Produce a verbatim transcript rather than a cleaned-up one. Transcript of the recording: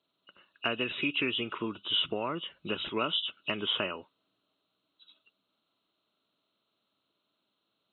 Other features included the sword, the thrust, and the sail.